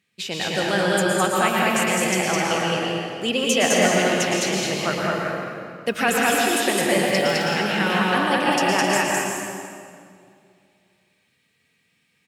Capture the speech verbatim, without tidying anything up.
of the loans was lost by had extended to L A, leading to a moment of tension in the courtroom. The prosecution spent a bit of time on how, unlike F T X,